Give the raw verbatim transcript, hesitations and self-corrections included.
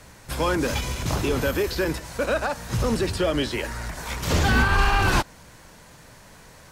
Freunde, die unterwegs sind, um sich zu amüsieren.